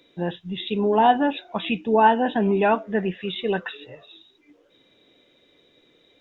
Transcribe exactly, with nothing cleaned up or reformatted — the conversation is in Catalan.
dissimulades o situades en lloc de difícil accés.